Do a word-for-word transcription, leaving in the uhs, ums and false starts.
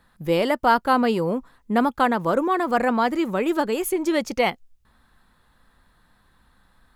வேல பாக்காமையும் நமக்கான வருமானம் வர்ற மாதிரி வழிவகைய செஞ்சு வச்சுட்டேன்.